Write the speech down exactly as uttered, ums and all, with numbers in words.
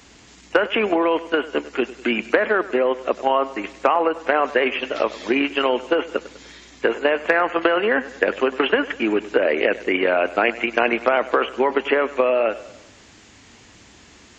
Such a world system could be better built upon the solid foundation of regional systems. Doesn't that sound familiar? That's what Brzezinski would say at the uh, nineteen ninety-five first Gorbachev uh,